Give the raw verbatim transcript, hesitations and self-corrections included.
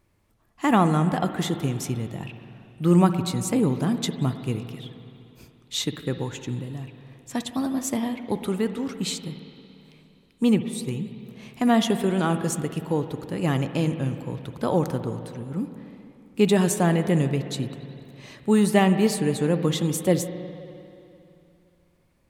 Her anlamda akışı temsil eder. Durmak içinse yoldan çıkmak gerekir. Şık ve boş cümleler. Saçmalama Seher, otur ve dur işte. Minibüsteyim. Hemen şoförün arkasındaki koltukta, yani en ön koltukta, ortada oturuyorum. Gece hastanede nöbetçiydim. Bu yüzden bir süre sonra başım ister istemez